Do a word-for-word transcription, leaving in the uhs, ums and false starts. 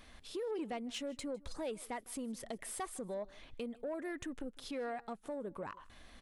Here we venture to a place that seems accessible in order to procure a photograph.